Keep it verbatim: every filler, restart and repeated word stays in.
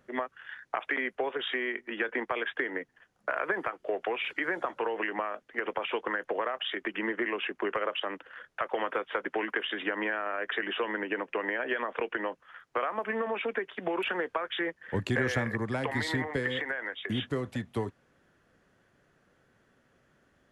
αυτή η υπόθεση για την Παλαιστίνη. Δεν ήταν κόπος ή δεν ήταν πρόβλημα για το Πασόκ να υπογράψει την κοινή δήλωση που υπέγραψαν τα κόμματα της αντιπολίτευσης για μια εξελισσόμενη γενοκτονία, για ένα ανθρώπινο δράμα, πριν όμως ούτε εκεί μπορούσε να υπάρξει. Ο κύριος ε, Ανδρουλάκης είπε, είπε ότι το